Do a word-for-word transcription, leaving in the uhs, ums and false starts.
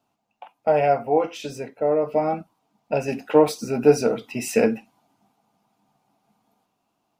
"I have watched the caravan as it crossed the desert," he said.